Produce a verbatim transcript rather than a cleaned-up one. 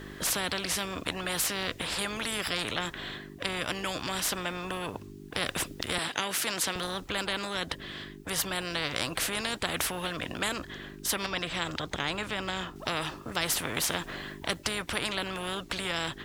så er der ligesom en masse hemmelige regler øh, og normer, som man må øh, ja, affinde sig med. Blandt andet, at hvis man øh, er en kvinde, der er et forhold med en mand, så må man ikke have andre drengevenner, og vice versa. At det på en eller anden måde bliver